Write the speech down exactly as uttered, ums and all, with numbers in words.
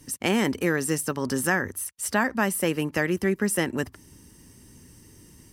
and irresistible desserts. Start by saving thirty-three percent with